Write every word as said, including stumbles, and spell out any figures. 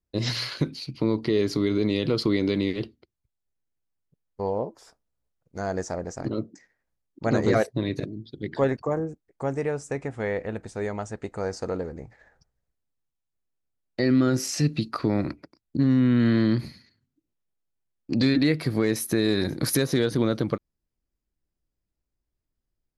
Supongo que subir de nivel o subiendo de nivel. Uf, nada, le sabe, le sabe. No, Bueno, no y a ver, pues a mí también se me cae. ¿cuál, cuál, cuál diría usted que fue el episodio más épico de Solo Leveling? El más épico. mm, yo diría que fue este. Usted ya se vio la segunda temporada.